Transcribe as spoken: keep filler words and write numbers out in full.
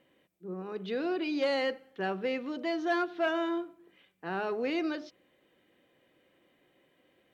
Bonjour, Juliette, avez-vous des enfants? Ah oui, monsieur.